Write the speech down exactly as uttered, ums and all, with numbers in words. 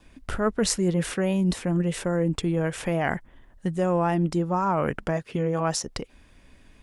purposely refrained from referring to your affair, though I am devoured by curiosity.